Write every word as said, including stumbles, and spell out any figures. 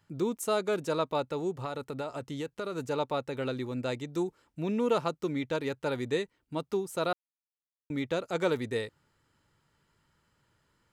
ದೂಧ್ಸಾಗರ್ ಜಲಪಾತವು ಭಾರತದ ಅತಿ ಎತ್ತರದ ಜಲಪಾತಗಳಲ್ಲಿ ಒಂದಾಗಿದ್ದು, ಮುನ್ನೂರ ಹತ್ತು ಮೀಟರ್ ಎತ್ತರವಿದೆ ಮತ್ತು ಸರಾಸರಿ ಮೀಟರ್ ಅಗಲವಿದೆ.